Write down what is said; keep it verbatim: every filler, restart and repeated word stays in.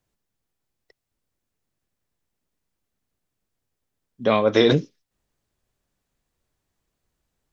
No, de-